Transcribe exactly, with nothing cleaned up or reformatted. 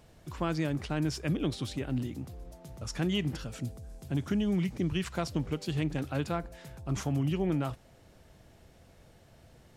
quasi ein kleines Ermittlungsdossier anlegen. Das kann jeden treffen. Eine Kündigung liegt im Briefkasten und plötzlich hängt dein Alltag an Formulierungen nach